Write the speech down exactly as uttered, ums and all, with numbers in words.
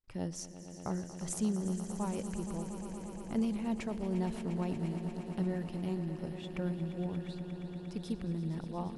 because are a seemingly quiet people, and they'd had trouble enough from white men, American and English, during the wars, to keep them in that walk.